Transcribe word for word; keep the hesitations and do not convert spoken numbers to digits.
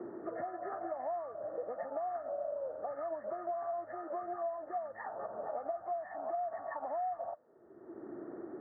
I can't give you a heart, but tonight, like it was B Y O G, bring your own guts, and they brought some guts and some heart.